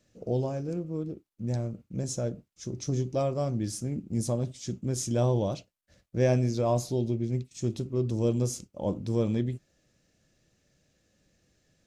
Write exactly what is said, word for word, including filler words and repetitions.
Olayları böyle, yani mesela ço- çocuklardan birisinin insana küçültme silahı var. Ve yani rahatsız olduğu birini küçültüp böyle duvarına, s- duvarına bir